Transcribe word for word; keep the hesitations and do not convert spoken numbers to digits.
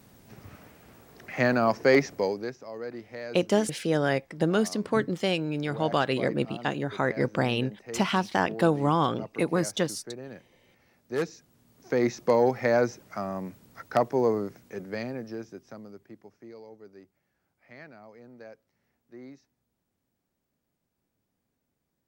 It does feel like the most important thing in your whole body, or maybe uh, your heart, your brain, to have that go wrong. It was just... This face bow has um, a couple of advantages that some of the people feel over the Hanau, in that these